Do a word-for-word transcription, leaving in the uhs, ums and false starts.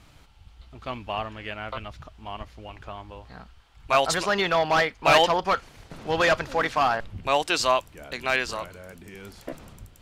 I'm coming bottom again. I have enough mana for one combo. Yeah. My I'm just letting you know, my, my, my teleport will be up in forty-five. My ult is up. Got Ignite is up. Ideas.